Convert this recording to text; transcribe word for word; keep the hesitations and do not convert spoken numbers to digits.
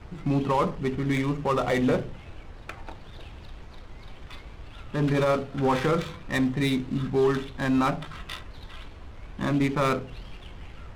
smooth rod which will be used for the idler. Then there are washers, M three bolts and nuts, and these are